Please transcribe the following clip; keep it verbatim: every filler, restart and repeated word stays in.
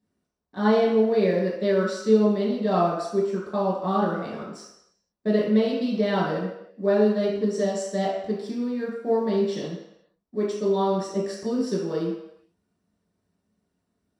I am aware that there are still many dogs which are called otterhounds, but it may be doubted whether they possess that peculiar formation which belongs exclusively